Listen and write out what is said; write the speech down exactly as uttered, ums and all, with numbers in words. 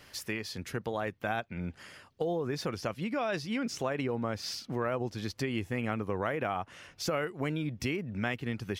this and Triple Eight that and all of this sort of stuff. You guys, you and Slatey almost were able to just do your thing under the radar. So when you did make it into the